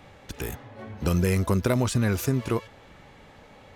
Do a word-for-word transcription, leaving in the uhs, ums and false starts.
donde encontramos en el centro